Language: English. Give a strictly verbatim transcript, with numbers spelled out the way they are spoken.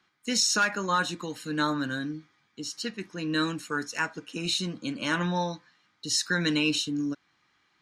This psychological phenomenon is typically known for its application in animal discrimination learning.